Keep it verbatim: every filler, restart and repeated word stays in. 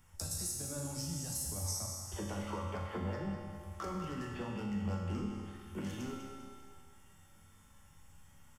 Patrice m'a allongé hier soir. C'est un choix personnel. Comme je l'ai fait en deux mille vingt-deux, je